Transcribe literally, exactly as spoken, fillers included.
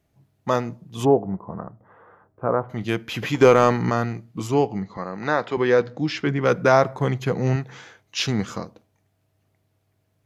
من ذوق میکنم. طرف میگه پیپی دارم، من ذوق میکنم. نه، تو باید گوش بدی و درک کنی که اون چی میخواد.